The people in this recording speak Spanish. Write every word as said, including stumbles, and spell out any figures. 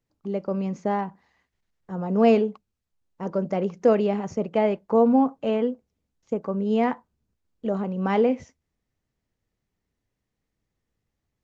le comienza a Manuel a contar historias acerca de cómo él se comía los animales